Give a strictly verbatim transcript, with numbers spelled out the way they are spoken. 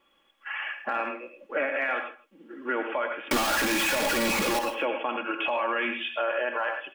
Um, our real focus market is helping a lot of self-funded retirees. Uh, N RAP's